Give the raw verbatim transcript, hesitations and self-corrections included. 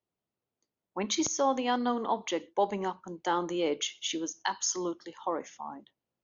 When she saw the unknown object bobbing up and down the edge, she was absolutely horrified.